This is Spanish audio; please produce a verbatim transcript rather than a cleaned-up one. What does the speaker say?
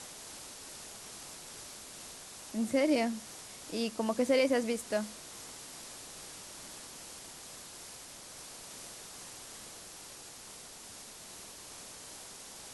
¿En serio? ¿Y como qué series has visto?